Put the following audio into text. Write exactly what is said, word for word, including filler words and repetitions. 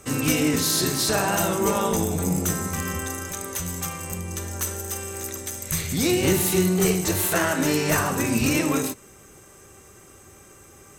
Yes, since I roam. If you need to find me, I'll be here with